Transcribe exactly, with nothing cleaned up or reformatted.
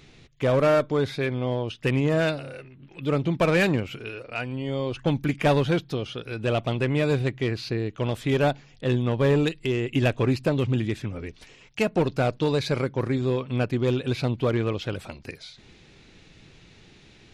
que ahora pues eh, nos tenía durante un par de años, eh, años complicados estos, eh, de la pandemia desde que se conociera el Nobel eh, y la corista en dos mil diecinueve. ¿Qué aporta a todo ese recorrido, Natibel, el santuario de los elefantes?